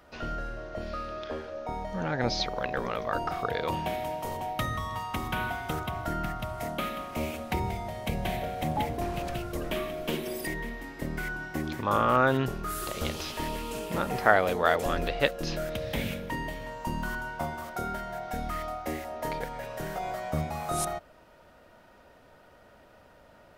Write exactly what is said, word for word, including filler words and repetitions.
We're not going to surrender one of our crew. Come on. Dang it. Not entirely where I wanted to hit. Okay.